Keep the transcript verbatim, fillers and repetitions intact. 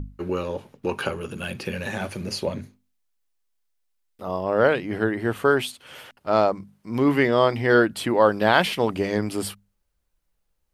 We'll we'll cover the nineteen and a half in this one. All right, you heard it here first. Um, moving on here to our national games this